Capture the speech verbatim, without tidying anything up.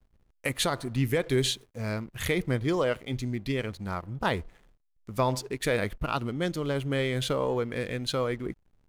exact, die werd dus uh, op een gegeven moment heel erg intimiderend naar mij. Want ik zei, ik praat met mentorles mee en zo en, en zo. Ik, ik